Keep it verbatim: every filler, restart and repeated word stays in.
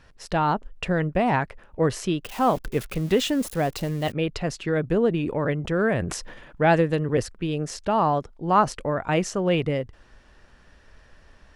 Stop, turn back, or seek help if conditions threaten that may test your ability or endurance, rather than risk being stalled, lost, or isolated.